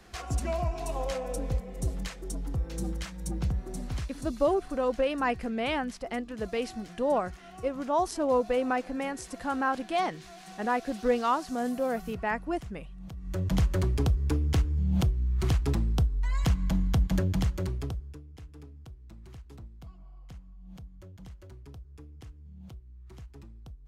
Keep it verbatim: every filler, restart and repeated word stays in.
If the boat would obey my commands to enter the basement door, it would also obey my commands to come out again, and I could bring Ozma and Dorothy back with me.